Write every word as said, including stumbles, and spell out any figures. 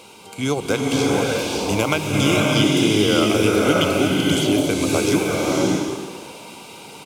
d'Albigeois. Nina Malinier qui était avec le micro de C F M Radio.